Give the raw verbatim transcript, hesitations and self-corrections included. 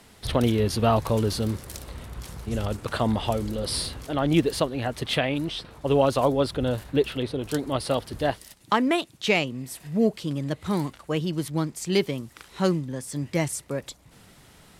twenty years of alcoholism. You know, I'd become homeless, and I knew that something had to change. Otherwise, I was going to literally sort of drink myself to death. I met James walking in the park where he was once living, homeless and desperate.